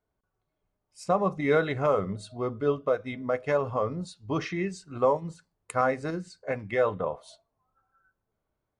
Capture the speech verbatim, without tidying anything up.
Some of the early homes were built by the McElhons, Bushes, Longs, Kaisers and Geldofs.